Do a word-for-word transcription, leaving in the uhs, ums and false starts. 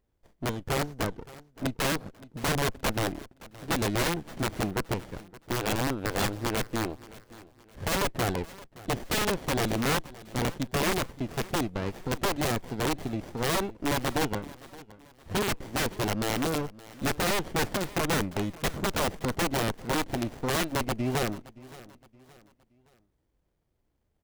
מרכז דדו, מתוך דדו כתבים, גיליון שלושים ותשע, איראן ורב-זירתיות. חלק א', היסטוריה של אלימות והפתרון התפיסתי באסטרטגיה הצבאית של ישראל נגד איראן. חלק זה של המאמר יתאר שלושה שלבים בהתפתחות האסטרטגיה הצבאית של ישראל נגד איראן.